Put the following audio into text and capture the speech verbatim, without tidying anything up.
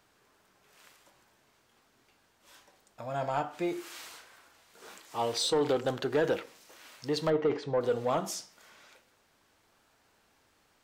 And when I'm happy, I'll solder them together. This might take more than once,